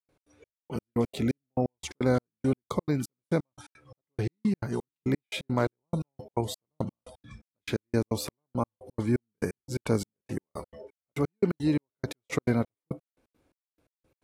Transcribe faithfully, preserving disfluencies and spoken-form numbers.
wa kilimo wa Australia Julie Collins alisema hii haiwakilishi maelewano kwa usalama. Sheria za usalama wa viumbe zitazingatiwa. Hatua hiyo imejiri wakati Australia